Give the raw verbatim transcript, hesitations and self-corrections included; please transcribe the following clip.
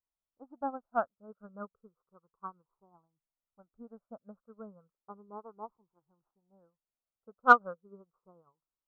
Isabella's heart gave her no peace till the time of sailing, when Peter sent Mister Williams and another messenger whom she knew, to tell her he had sailed.